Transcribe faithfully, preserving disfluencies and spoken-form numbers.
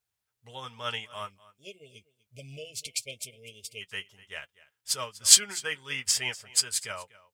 blowing money on literally the most expensive real estate they can get. So the sooner they leave San Francisco,